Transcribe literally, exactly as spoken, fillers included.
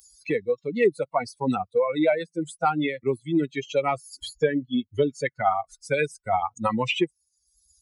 to nie wiem, co Państwo na to, ale ja jestem w stanie rozwinąć jeszcze raz wstęgi w L C K, w C S K A, na moście